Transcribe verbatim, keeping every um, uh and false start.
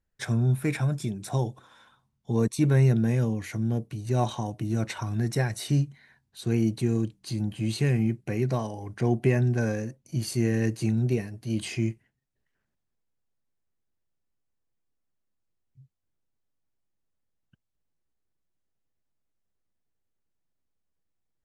程非常紧凑，我基本也没有什么比较好、比较长的假期，所以就仅局限于北岛周边的一些景点地区。